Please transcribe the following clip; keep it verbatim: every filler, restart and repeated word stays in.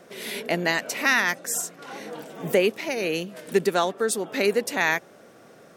And that tax, they pay, the developers will pay the tax